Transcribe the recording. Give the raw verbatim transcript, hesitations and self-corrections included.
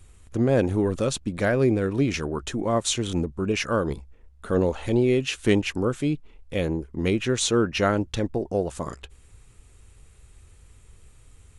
The men who were thus beguiling their leisure were two officers in the British Army, Colonel Heneage Finch Murphy and Major Sir John Temple Oliphant.